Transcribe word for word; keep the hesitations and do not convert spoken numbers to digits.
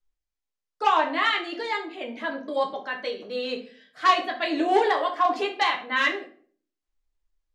ก่อนหน้านี้ก็ยังเห็นทำตัวปกติดีใครจะไปรู้แหละว่าเขาคิดแบบนั้น